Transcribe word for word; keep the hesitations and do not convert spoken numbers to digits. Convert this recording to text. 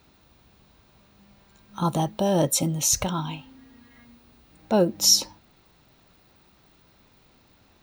Are there birds in the sky? Boats?